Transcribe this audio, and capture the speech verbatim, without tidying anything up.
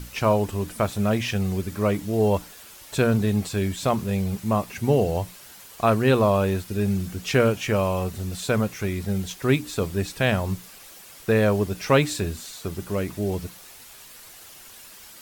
childhood fascination with the Great War turned into something much more, I realised that in the churchyards and the cemeteries and the streets of this town, there were the traces of the Great War.